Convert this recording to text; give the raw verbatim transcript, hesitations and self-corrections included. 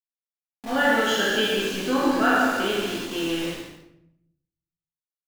Молодежка, третий сезон, двадцать третья серия.